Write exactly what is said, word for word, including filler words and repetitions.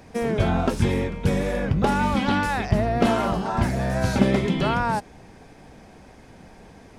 Mile high air, say goodbye.